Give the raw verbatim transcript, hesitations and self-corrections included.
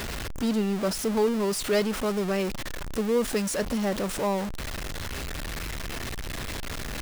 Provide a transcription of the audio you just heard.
Speedily was the whole host ready for the raid, the wolfwings at the head of all.